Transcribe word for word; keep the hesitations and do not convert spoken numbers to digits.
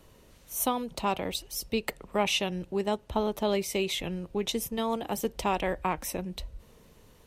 Some Tatars speak Russian without palatalization, which is known as a Tatar accent.